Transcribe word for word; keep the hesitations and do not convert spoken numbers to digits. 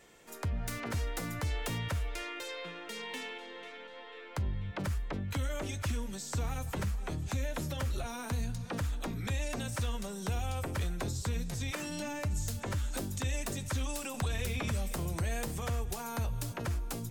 Girl, you kill me softly, hips don't lie. A midnight summer love in the city lights. Addicted to the way you're forever wild.